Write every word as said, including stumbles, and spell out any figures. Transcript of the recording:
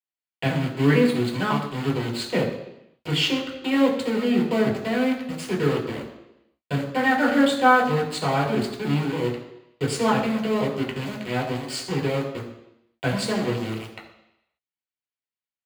and the breeze was not a little stiff, the ship heeled to leeward very considerably. But whenever her starboard side was to leeward, the sliding door between cabins slid open, and so was it.